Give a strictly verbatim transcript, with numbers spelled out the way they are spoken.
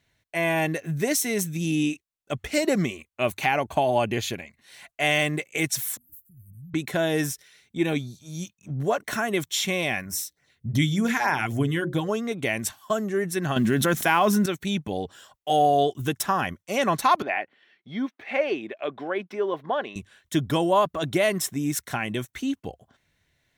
And this is the epitome of cattle call auditioning. And it's because, you know, y- what kind of chance do you have when you're going against hundreds and hundreds or thousands of people all the time? And on top of that, you've paid a great deal of money to go up against these kind of people.